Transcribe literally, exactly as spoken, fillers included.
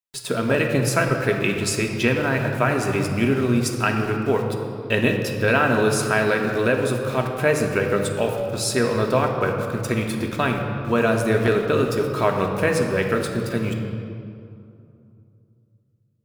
To American cybercrime agency Gemini Advisory's newly released annual report. In it, their analysts highlighted the levels of card-present records offered for sale on the dark web have continued to decline, whereas the availability of card-not-present records continues